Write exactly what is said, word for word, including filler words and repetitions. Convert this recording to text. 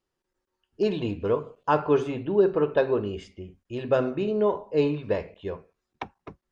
Il libro ha così due protagonisti: il bambino e il vecchio.